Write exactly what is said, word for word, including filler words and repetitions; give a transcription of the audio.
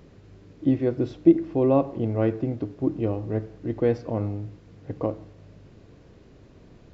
if you have to speak follow up in writing to put your request on record